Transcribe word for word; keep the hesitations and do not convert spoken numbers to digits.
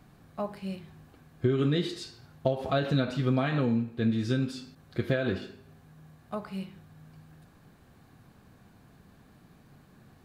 Okay. Höre nicht auf alternative Meinungen, denn die sind gefährlich. Okay.